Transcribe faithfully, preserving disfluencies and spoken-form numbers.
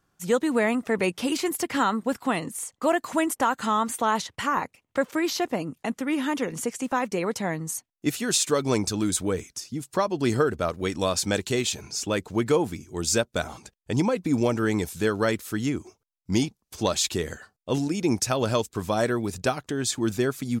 you'll be wearing for vacations to come with Quince. Go to quince.com slash pack for free shipping and three sixty-five day returns. If you're struggling to lose weight, you've probably heard about weight loss medications like Wegovy or Zepbound, and you might be wondering if they're right for you. Meet PlushCare, a leading telehealth provider with doctors who are there for you